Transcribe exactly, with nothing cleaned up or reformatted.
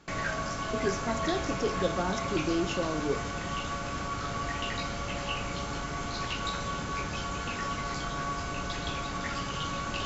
It is faster to take the bus to Bayshore Road.